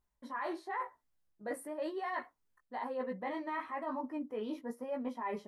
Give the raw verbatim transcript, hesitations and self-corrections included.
مش عايشة، بس هي، لا هي بتبان انها حاجة ممكن تعيش بس هي مش عايشة.